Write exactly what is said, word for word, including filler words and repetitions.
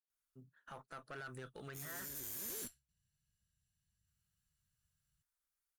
học tập và làm việc của mình ha.